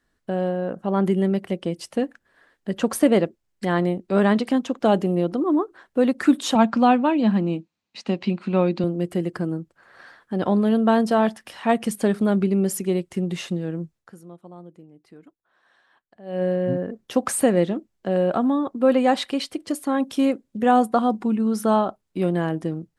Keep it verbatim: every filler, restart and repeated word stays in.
e, falan dinlemekle geçti. E, çok severim. Yani öğrenciyken çok daha dinliyordum ama böyle kült şarkılar var ya hani işte Pink Floyd'un, Metallica'nın. Hani onların bence artık herkes tarafından bilinmesi gerektiğini düşünüyorum. Kızıma falan da dinletiyorum. Ee, çok severim. Ee, ama böyle yaş geçtikçe sanki biraz daha blues'a yöneldim.